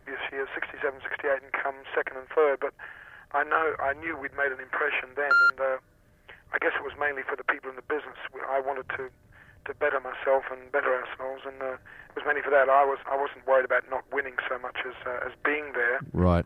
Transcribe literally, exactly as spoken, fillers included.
this year, sixty-seven, sixty-eight, and come second and third. But I know I knew we'd made an impression then, and uh, I guess it was mainly for the people in the business. I wanted to, to better myself and better ourselves, and uh, it was mainly for that. I was I wasn't worried about not winning so much as uh, as being there. Right.